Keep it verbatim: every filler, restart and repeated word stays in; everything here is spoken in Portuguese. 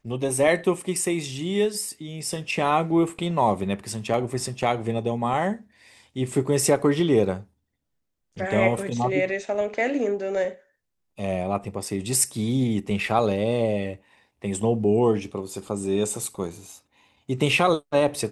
No deserto eu fiquei seis dias e em Santiago eu fiquei nove, né? Porque Santiago foi Santiago, Vina del Mar e fui conhecer a cordilheira. Ah, Então a eu fiquei nove. cordilheira, eles falam que é lindo, né? É, lá tem passeio de esqui, tem chalé, tem snowboard pra você fazer essas coisas. E tem chalé pra você